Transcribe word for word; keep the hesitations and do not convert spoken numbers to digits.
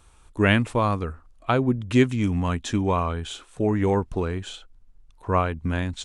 "Grandfather, I would give you my two eyes for your place," cried Mance.